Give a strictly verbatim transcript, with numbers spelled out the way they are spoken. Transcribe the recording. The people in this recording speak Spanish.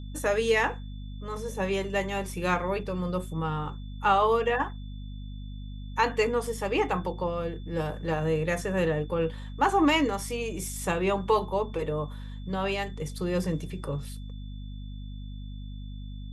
sabía, no se sabía el daño del cigarro y todo el mundo fumaba. Ahora, antes no se sabía tampoco la, la desgracia del alcohol. Más o menos sí sabía un poco, pero no habían estudios científicos